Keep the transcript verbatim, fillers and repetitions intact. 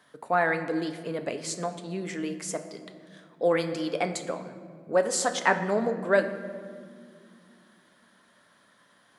requiring belief in a base not usually accepted, or indeed entered on, whether such abnormal growth